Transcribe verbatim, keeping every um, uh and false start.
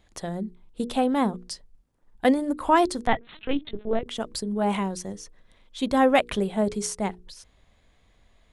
turn, he came out, and in the quiet of that street of workshops and warehouses, she directly heard his steps.